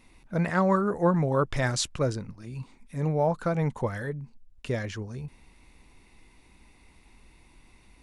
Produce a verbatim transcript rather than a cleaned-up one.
An hour or more passed pleasantly, and Walcott inquired, casually,